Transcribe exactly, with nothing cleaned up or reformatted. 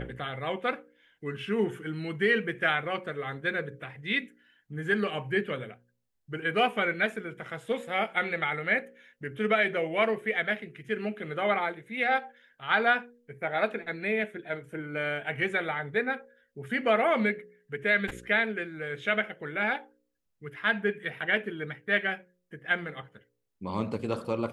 بتاع الراوتر ونشوف الموديل بتاع الراوتر اللي عندنا بالتحديد نزل له ابديت ولا لا. بالاضافه للناس اللي تخصصها امن معلومات بيبتدوا بقى يدوروا في اماكن كتير ممكن ندور على فيها على الثغرات الامنيه في في الاجهزه اللي عندنا، وفي برامج بتعمل سكان للشبكه كلها وتحدد الحاجات اللي محتاجه تتامن اكتر. ما هو انت كده اختار لك